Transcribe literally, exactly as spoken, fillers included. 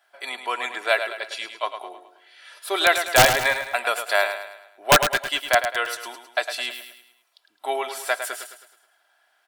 any burning desire to achieve a goal. So let's dive in and understand what are the key factors to achieve goal success.